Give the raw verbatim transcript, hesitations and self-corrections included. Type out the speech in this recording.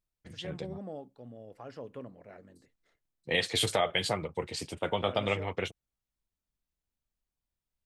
Esto Ese es sería el un poco tema. como, como falso autónomo, realmente. Es que eso estaba pensando, porque si te está contratando Claro, la misma eso, persona,